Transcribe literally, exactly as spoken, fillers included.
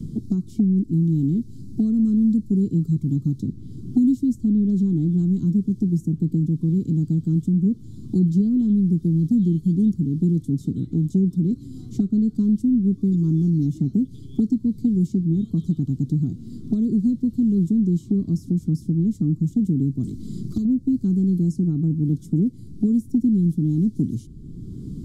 পাকশিমুল ইউনিয়নের পরমানন্দপুরে এই ঘটনা ঘটে। পুলিশ ও স্থানীয়রা জানায়, গ্রামে আধিপত্য বিস্তারকে কেন্দ্র করে এলাকার কাঞ্চন গ্রুপ ও জিয়াউল আমিন গ্রুপের মধ্যে দীর্ঘদিন ধরে বিরোধ চলছিল। এর জের ধরে সকালে কাঞ্চন গ্রুপের মান্নান মিয়ার সাথে প্রতিপক্ষের রশিদ মিয়ার কথা কাটাকাটি হয়। পরে উভয় পক্ষের লোকজন দেশীয় অস্ত্রশস্ত্র নিয়ে সংঘর্ষে জড়িয়ে পড়ে। খবর পেয়ে কাঁদানে গ্যাস ও রাবার বুলেট ছুড়ে পরিস্থিতি নিয়ন্ত্রণে আনে পুলিশ।